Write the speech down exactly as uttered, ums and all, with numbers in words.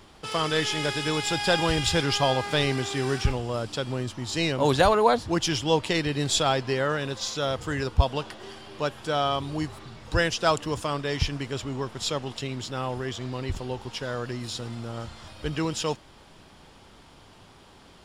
The foundation got to do. It's the Ted Williams Hitters Hall of Fame. Is the original uh, Ted Williams Museum. Oh, is that what it was? Which is located inside there, and it's uh, free to the public. But um, we've branched out to a foundation because we work with several teams now, raising money for local charities, and uh, been doing so.